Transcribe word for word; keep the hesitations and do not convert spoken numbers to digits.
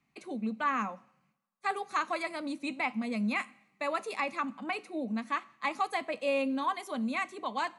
ไม่ถูกหรือเปล่าถ้าลูกค้าเขายังจะมีฟีดแบ็กมาอย่างเงี้ยแปลว่าที่ไอทำไม่ถูกนะคะไอเข้าใจไปเองเนาะในส่วนเนี้ยที่บอกว่า